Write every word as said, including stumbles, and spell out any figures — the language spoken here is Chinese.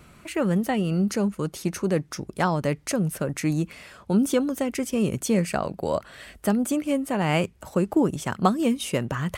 是文在寅政府提出的主要的政策之一。我们节目在之前也介绍过，咱们今天再来回顾一下盲眼选拔